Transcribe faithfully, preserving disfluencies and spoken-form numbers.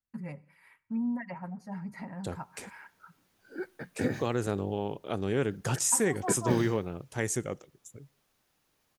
で、みんなで話し合うみたいな、なんか。結構あれです、あの、あの、いわゆるガチ勢が集うような体制だったんですね。